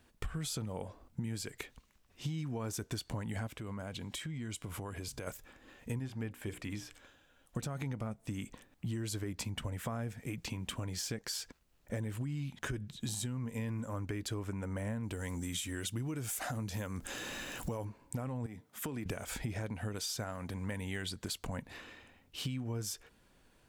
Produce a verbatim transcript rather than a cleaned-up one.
personal music. He was, at this point, you have to imagine, two years before his death, in his mid-fifties. We're talking about the years of eighteen twenty-five, eighteen twenty-six. And if we could zoom in on Beethoven the man during these years, we would have found him, well, not only fully deaf, he hadn't heard a sound in many years at this point. He was